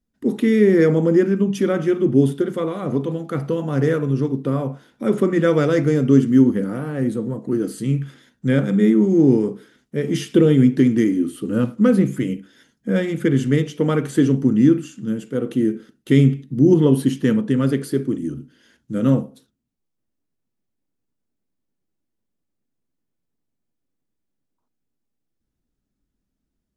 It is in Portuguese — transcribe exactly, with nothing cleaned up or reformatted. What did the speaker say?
Porque é uma maneira de não tirar dinheiro do bolso. Então ele fala, ah, vou tomar um cartão amarelo no jogo tal. Aí o familiar vai lá e ganha dois mil reais, alguma coisa assim, né? É meio é, estranho entender isso, né? Mas enfim, é, infelizmente, tomara que sejam punidos, né? Espero que quem burla o sistema tem mais é que ser punido, não é não?